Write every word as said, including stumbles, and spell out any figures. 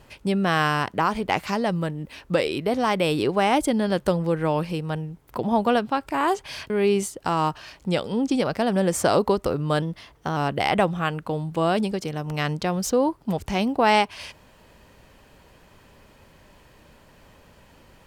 Nhưng mà đó thì đại khái là mình bị deadline đè dữ quá, cho nên là tuần vừa rồi thì mình cũng không có lên podcast. Uh, những chiến dịch quảng cáo làm nên lịch sử của tụi mình uh, đã đồng hành cùng với những câu chuyện làm ngành trong suốt một tháng qua.